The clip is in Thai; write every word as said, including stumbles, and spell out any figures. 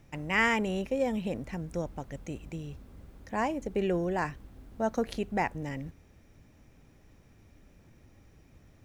อันหน้านี้ก็ยังเห็นทำตัวปกติดีใครจะไปรู้ล่ะว่าเขาคิดแบบนั้น